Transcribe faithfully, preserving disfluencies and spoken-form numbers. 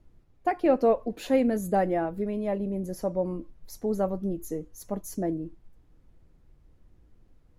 Takie oto uprzejme zdania wymieniali między sobą współzawodnicy, sportsmeni.